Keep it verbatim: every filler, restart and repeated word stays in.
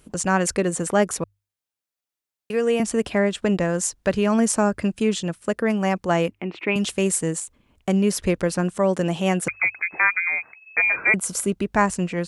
was not as good as his legs were. He eagerly into the carriage windows, but he only saw a confusion of flickering lamplight and strange faces, and newspapers unfurled in the hands of hundreds of sleepy passengers.